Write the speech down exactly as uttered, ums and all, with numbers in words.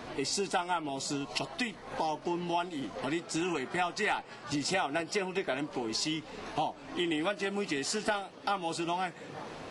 视障按摩师绝对包君满意，互你值回票价，而且哦，咱政府咧甲咱培师，吼，因为阮这每一个视障按摩师拢爱